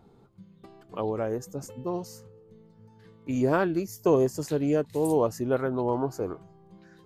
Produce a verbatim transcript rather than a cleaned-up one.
Ahora estas dos. Y ya listo, eso sería todo. Así le renovamos el,